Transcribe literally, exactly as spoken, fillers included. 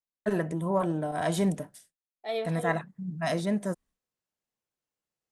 المجلد اللي هو الأجندة. ايوه كانت على حلو. حسب أجندة